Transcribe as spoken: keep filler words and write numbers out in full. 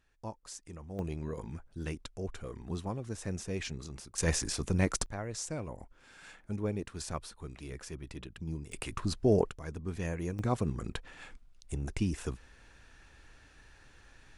Ox in a Morning Room, Late Autumn, was one of the sensations and successes of the next Paris Salon, and when it was subsequently exhibited at Munich, it was bought by the Bavarian government in the teeth of